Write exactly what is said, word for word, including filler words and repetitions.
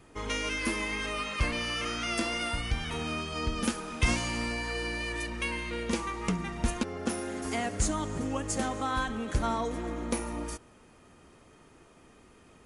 แอบชอบผัวชาวบ้านเขา